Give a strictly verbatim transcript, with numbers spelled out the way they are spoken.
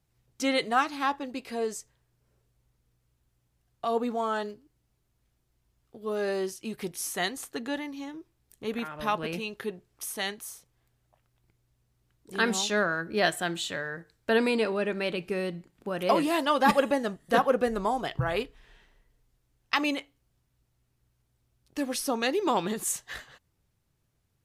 Did it not happen because Obi-Wan was, you could sense the good in him? Maybe Probably. Palpatine could sense. I'm know? sure. Yes, I'm sure. But I mean, it would have made a good what if. Oh yeah, no, that would have been the that would have been the moment, right? I mean, there were so many moments.